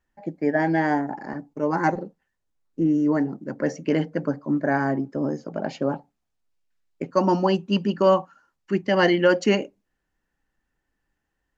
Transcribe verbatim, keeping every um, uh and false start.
que te dan a, a probar. Y bueno, después si querés te puedes comprar y todo eso para llevar. Es como muy típico, fuiste a Bariloche